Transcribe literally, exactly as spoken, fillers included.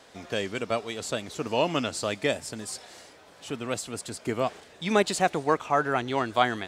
David, about what you're saying. It's sort of ominous, I guess, and it's should the rest of us just give up? You might just have to work harder on your environment.